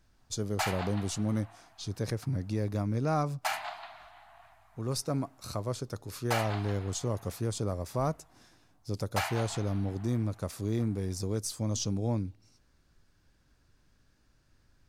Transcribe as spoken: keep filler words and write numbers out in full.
שבר של ארבעים ושמונה, שתכף נגיע גם אליו, הוא לא סתם חבש את הכופיה על ראשו, הכפיה של ערפאת, זאת הכפיה של המורדים הכפריים באזורי צפון השומרון.